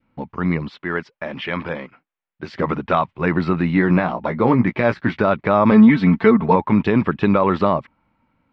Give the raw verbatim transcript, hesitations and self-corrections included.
of premium spirits and champagne. Discover the top flavors of the year now by going to Caskers dot com and using code welcome ten for ten dollars off.